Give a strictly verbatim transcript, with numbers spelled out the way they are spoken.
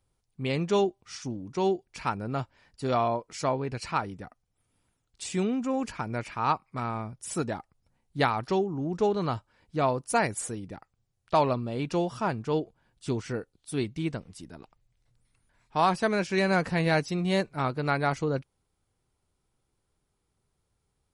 绵州、蜀州产的呢就要稍微的差一点，琼州产的茶啊次点，雅州、泸州的呢要再次一点，到了梅州、汉州就是最低等级的了。好啊，下面的时间呢，看一下今天啊跟大家说的